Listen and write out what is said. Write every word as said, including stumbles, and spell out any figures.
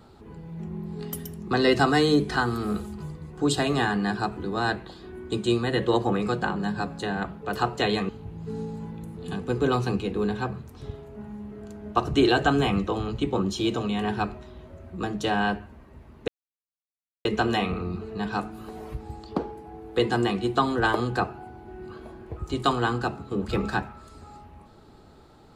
มันเลยทำให้ทางผู้ใช้งานนะครับหรือว่าจริงๆแม้แต่ตัวผมเองก็ตามนะครับจะประทับใจอย่างเพื่อนๆลองสังเกตดูนะครับปกติแล้วตำแหน่งตรงที่ผมชี้ตรงนี้นะครับมันจะเป็นตำแหน่งนะครับเป็นตำแหน่งที่ต้องรั้งกับที่ต้องรั้งกับหูเข็มขัด